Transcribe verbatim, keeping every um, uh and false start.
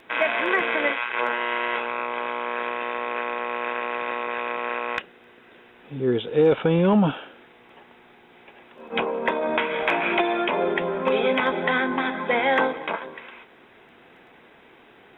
Here's F M.